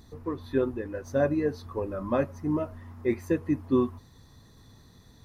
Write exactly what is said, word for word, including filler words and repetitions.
proporción de las áreas con la máxima exactitud.